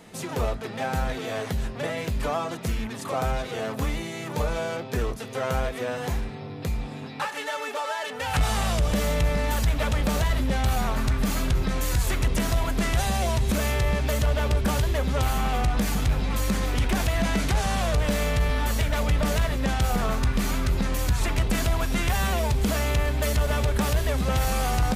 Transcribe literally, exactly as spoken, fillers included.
You up at night, yeah. Make all the demons quiet, yeah. We were built to thrive, yeah. I think that we've all had enough, yeah. I think that we've all had enough. Sick of dealing with the old plan. They know that we're calling it wrong. You got me like, oh yeah. I think that we've all had enough. Sick of dealing with the old plan. They know that we're calling it wrong.